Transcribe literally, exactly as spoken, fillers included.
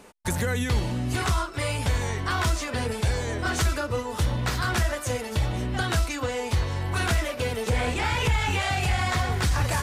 Cause girl, you You want me, hey. I want you, baby, hey. My sugar boo, I'm levitating, the Milky Way, we're renegading. Yeah, yeah, yeah, yeah, yeah. I got